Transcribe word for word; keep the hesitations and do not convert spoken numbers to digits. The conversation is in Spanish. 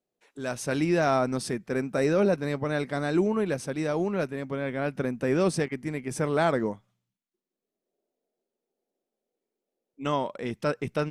La salida, no sé, treinta y dos la tenía que poner al canal uno y la salida uno la tenía que poner al canal treinta y dos, o sea que tiene que ser largo. No, está, está,